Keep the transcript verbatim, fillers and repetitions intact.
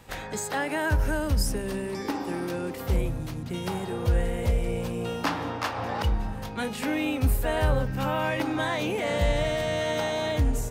As I got closer, the road faded away. My dream fell apart in my head.